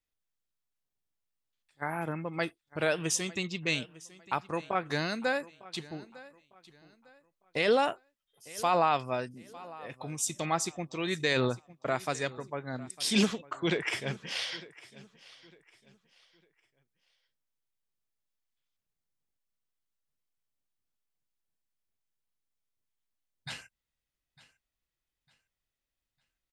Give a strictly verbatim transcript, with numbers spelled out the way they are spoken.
Caramba, mas para ver se eu entendi bem, a propaganda, tipo, ela falava, de- é como se tomasse controle dela para fazer a propaganda. Que loucura, cara.